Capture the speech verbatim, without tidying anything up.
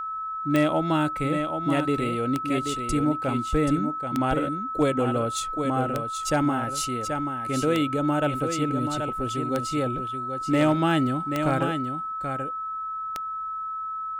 Ne omake nyadiriyo nikech timo kampen mar kwedo loch mar chama achiel, kendo e higa mar aluf achiel mia ochiko prochiko gachiel ne omanyo kar